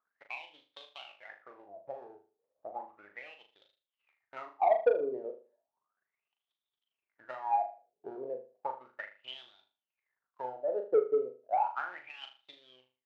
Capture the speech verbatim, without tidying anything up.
all these profiles that I created on page are going to be available to us. Um, also note that I'm going to focus my camera. So notice that the, uh, I only have two